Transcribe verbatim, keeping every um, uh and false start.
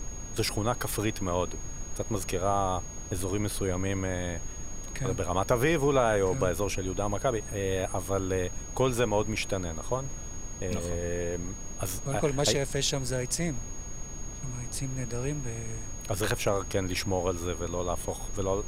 זו שכונה כפרית מאוד. קצת מזכירה אזורים מסוימים כן. ברמת אביב אולי, כן. או באזור של יהודה המכבי, אבל כל זה מאוד משתנה, נכון? נכון. אז כל מה שיפה שם זה העצים. שם העצים נהדרים ב... אז איך אפשר כן לשמור על זה ולא להפוך, ולא